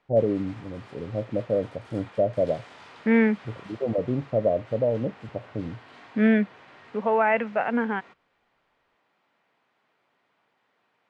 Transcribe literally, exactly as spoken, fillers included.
هارون ما بتقولهاش مثلا صحيين الساعة سبعة، امم. بتقوله ما بين سبعة لسبعة ونص صحيين. امم. وهو عارف بقى انا